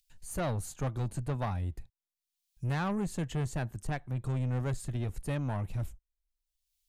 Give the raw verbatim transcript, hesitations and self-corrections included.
cells struggle to divide. Now researchers at the Technical University of Denmark have